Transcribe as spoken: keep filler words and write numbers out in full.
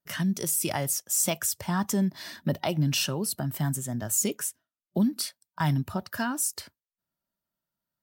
Bekannt ist sie als Sexpertin mit eigenen Shows beim Fernsehsender Six und einem Podcast.